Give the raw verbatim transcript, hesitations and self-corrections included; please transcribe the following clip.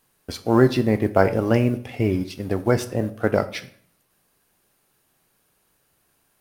was originated by Elaine Paige in the West End production.